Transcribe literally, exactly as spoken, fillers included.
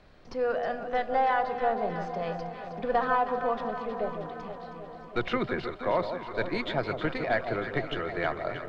To um, that lay out a Groveland estate, but with a high proportion of three-bedroom detached. The truth is, of course, that each has a pretty accurate picture of the other,